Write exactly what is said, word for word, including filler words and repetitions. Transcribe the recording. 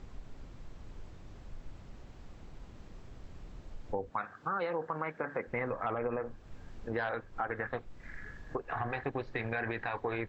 open, हाँ यार open mic कर सकते हैं, अलग अलग या आगे जैसे कुछ- हमें से कुछ सिंगर भी था, कोई